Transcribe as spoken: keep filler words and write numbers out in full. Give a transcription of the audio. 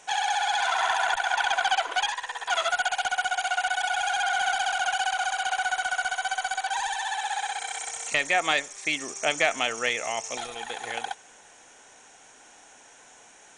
Okay, I've got my feed, I've got my rate off a little bit here.